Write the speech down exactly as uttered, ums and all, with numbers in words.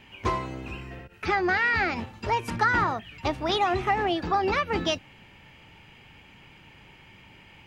Come on, let's go. If we don't hurry, we'll never get